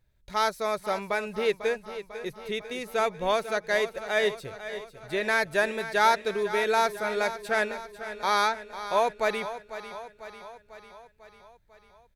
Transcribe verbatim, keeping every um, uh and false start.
सँ सम्बन्धित स्थितिसभ भऽ सकैत अछि, जेना जन्मजात रूबेला संलक्षण आ अपरिपक्व।